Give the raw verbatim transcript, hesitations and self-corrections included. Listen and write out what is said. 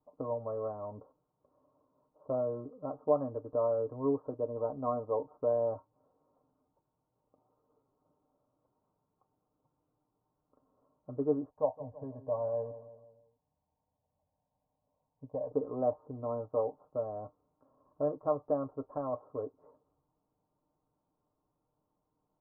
the wrong way round. So that's one end of the diode, and we're also getting about nine volts there. And because it's dropping through the diode, we get a bit less than nine volts there. And then it comes down to the power switch.